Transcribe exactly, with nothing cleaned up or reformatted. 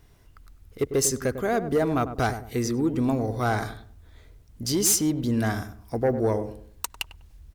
Epesika bia mapa eziwudwuma wo ho a G C B na oboboa wo